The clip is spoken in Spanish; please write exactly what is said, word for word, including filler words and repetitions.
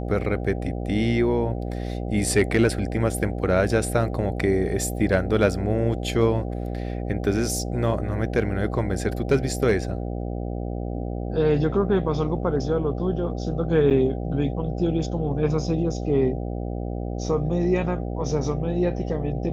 súper repetitivo, y sé que las últimas temporadas ya estaban como que estirándolas mucho, entonces no, no me terminó de convencer. ¿Tú te has visto esa? Eh, yo creo que me pasó algo parecido a lo tuyo. Siento que Big Bang Theory es como una de esas series que son mediana, o sea, son mediáticamente